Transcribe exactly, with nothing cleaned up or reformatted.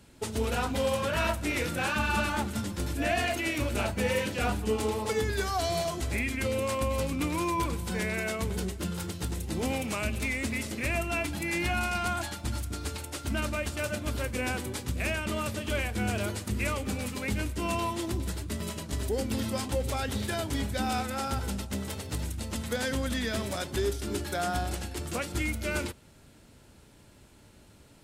Por amor à vida, neguinho da beija-flor brilhou, brilhou no céu uma linda estrela guia. Na Baixada consagrada é a nossa joia rara que ao mundo encantou. Com muito amor, paixão e garra, vem o leão a desfrutar. Pode ficar.